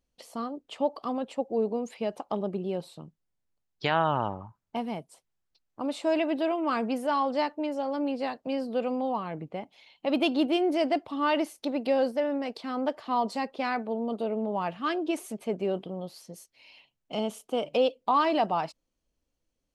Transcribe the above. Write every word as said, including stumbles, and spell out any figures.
Sen çok ama çok uygun fiyata alabiliyorsun. Ya Evet. Ama şöyle bir durum var. Vize alacak mıyız, alamayacak mıyız durumu var bir de. Ya bir de gidince de Paris gibi gözde bir mekanda kalacak yer bulma durumu var. Hangi site diyordunuz siz? E, site E, A ile baş.